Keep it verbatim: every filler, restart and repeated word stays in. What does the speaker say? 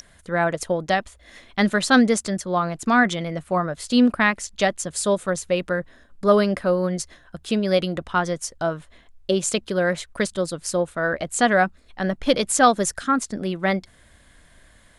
throughout its whole depth, and for some distance along its margin in the form of steam cracks, jets of sulfurous vapor, blowing cones, accumulating deposits of acicular crystals of sulfur, et cetera, and the pit itself is constantly rent